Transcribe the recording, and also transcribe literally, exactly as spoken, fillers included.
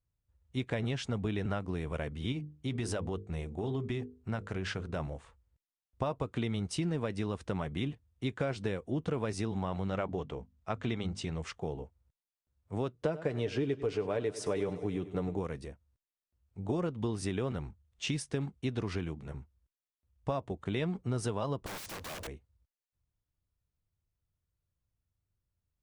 И, конечно, были наглые воробьи и беззаботные голуби на крышах домов. Папа Клементины водил автомобиль и каждое утро возил маму на работу, а Клементину в школу. Вот так они жили-поживали в своем уютном городе. Город был зеленым, чистым и дружелюбным. Папу Клем называла просто папой.